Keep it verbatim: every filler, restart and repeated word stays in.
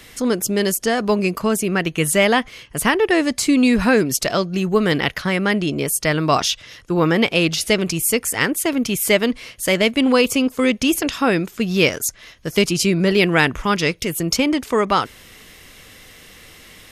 Settlements Minister Bonginkosi Madikizela has handed over two new homes to elderly women at Kayamandi near Stellenbosch. The women, aged seventy-six and seventy-seven, say they've been waiting for a decent home for years. The thirty-two million rand project is intended for about